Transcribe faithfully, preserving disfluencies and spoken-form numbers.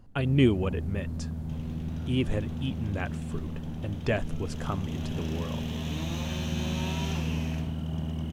I knew what it meant. Eve had eaten that fruit, and death was come into the world.